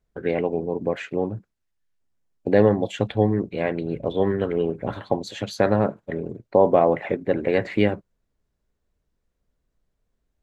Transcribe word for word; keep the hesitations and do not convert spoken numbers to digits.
الريال وجمهور برشلونة. ودايما ماتشاتهم يعني أظن ال- في آخر خمستاشر سنة الطابع والحدة اللي جت فيها